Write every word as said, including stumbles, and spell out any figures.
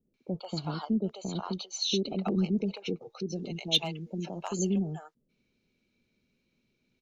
Das Verhalten des Rates steht auch im Widerspruch zu den Entscheidungen von Barcelona.